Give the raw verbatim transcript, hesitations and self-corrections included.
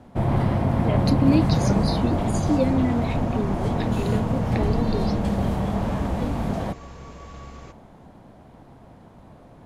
La tournée qui s'ensuit sillonne l'Amérique du Nord et l'Europe pendant deux ans.